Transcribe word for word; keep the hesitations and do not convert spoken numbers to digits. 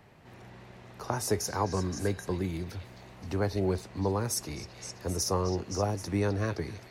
Classics album Make Believe, duetting with Molaskey, and the song Glad to Be Unhappy.